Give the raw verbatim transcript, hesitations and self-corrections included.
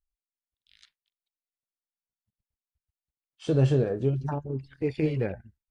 是的，是的，就是它黑黑的。